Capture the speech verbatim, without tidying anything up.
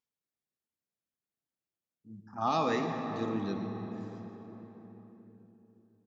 हाँ भाई, जरूर जरूर।